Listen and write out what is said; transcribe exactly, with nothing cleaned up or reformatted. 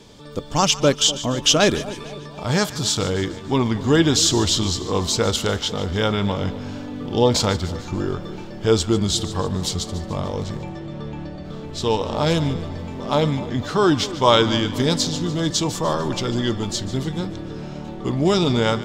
The prospects are excited. I have to say, one of the greatest sources of satisfaction I've had in my long scientific career has been this Department of Systems Biology. So I'm, I'm encouraged by the advances we've made so far, which I think have been significant. But more than that,